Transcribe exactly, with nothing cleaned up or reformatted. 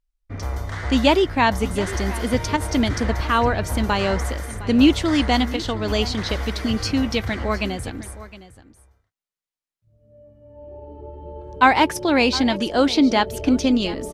The Yeti crab's existence is a testament to the power of symbiosis, the mutually beneficial relationship between two different organisms. Our exploration of the ocean depths continues.